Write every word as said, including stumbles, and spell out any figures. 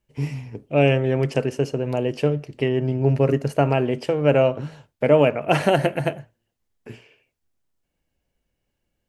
Ay, me dio mucha risa eso de mal hecho, que, que ningún burrito está mal hecho, pero, pero bueno.